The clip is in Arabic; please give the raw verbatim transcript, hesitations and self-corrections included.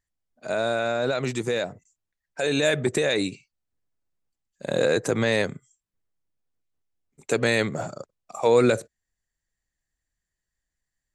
آه لا مش دفاع. هل اللاعب بتاعي آه تمام. تمام. هقول لك.